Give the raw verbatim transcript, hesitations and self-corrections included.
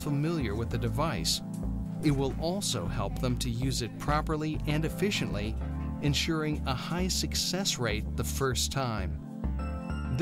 familiar with the device. It will also help them to use it properly and efficiently, ensuring a high success rate the first time.